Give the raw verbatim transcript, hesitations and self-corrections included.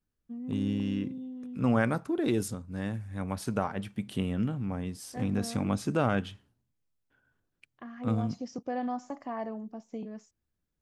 E não é Hum, natureza, né? É uma cidade pequena, mas ainda assim é aham. uma cidade. Ah, eu acho Ahn, que é super a nossa cara um passeio assim.